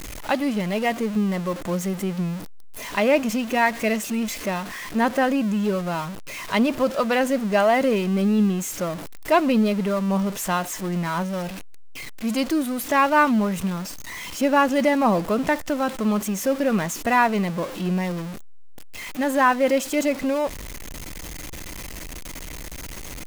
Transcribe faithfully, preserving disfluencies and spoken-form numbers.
ať už je negativní nebo pozitivní. A jak říká kreslířka Natalie Diová, ani pod obrazy v galerii není místo, kam by někdo mohl psát svůj názor. Vždy tu zůstává možnost, že vás lidé mohou kontaktovat pomocí soukromé zprávy nebo e-mailu. Na závěr ještě řeknu,